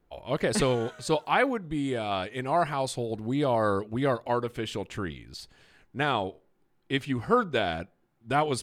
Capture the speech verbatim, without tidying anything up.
Okay, so so I would be uh, in our household. We are we are artificial trees. Now, if you heard that, that was